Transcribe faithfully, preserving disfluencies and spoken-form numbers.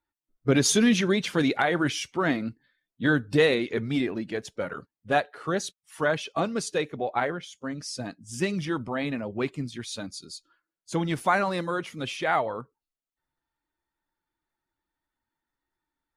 But as soon as you reach for the Irish Spring, your day immediately gets better. That crisp, fresh, unmistakable Irish Spring scent zings your brain and awakens your senses. So when you finally emerge from the shower,